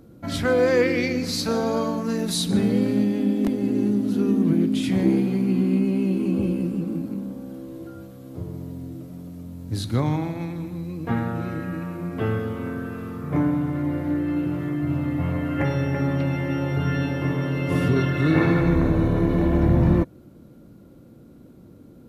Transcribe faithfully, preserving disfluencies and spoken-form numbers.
Trace of this misery chain is gone. For good.